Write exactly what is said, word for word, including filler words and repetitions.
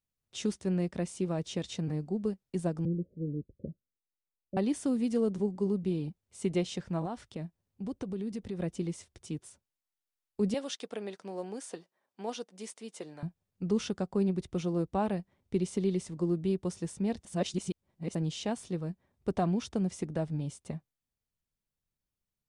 Чувственные красиво очерченные губы изогнулись в улыбке. Алиса увидела двух голубей, сидящих на лавке, будто бы люди превратились в птиц. У девушки промелькнула мысль, может, действительно, души какой-нибудь пожилой пары переселились в голубей после смерти, значит, они счастливы, потому что навсегда вместе.